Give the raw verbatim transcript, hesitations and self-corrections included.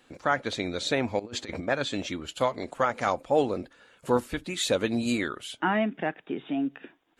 practicing the same holistic medicine she was taught in Krakow, Poland, for fifty-seven years. I'm practicing